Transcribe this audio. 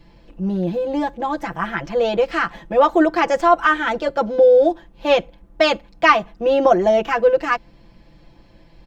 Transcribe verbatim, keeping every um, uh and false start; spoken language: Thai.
มีให้เลือกนอกจากอาหารทะเลด้วยค่ะไม่ว่าคุณลูกค้าจะชอบอาหารเกี่ยวกับหมูเห็ดเป็ดไก่มีหมดเลยค่ะคุณลูกค้า